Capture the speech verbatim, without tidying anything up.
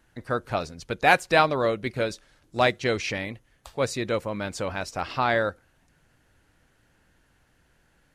and Kirk Cousins. But that's down the road because, like Joe Schoen, Kwesi Adofo-Mensah has to hire